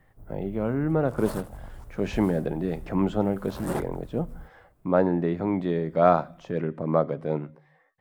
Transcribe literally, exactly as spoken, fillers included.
이게 얼마나 그래서 조심해야 되는지 겸손할 것을 얘기하는 거죠. 만일 내 형제가 죄를 범하거든